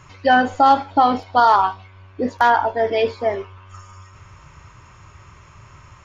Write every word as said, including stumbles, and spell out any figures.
Gonzalo Post Bar, used by other nations.